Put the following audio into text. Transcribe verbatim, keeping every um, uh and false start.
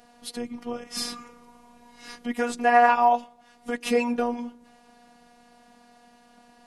was taking place. Because now the kingdom